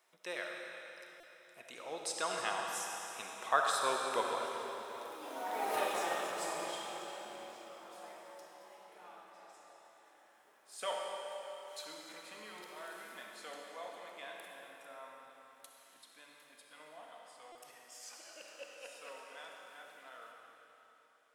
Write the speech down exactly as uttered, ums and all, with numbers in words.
There, at the old stone house in Park Slope, Brooklyn. So, to continue our evening, so welcome again, and um, it's been it's been a while. So, yes. so Matthew, Matthew and I are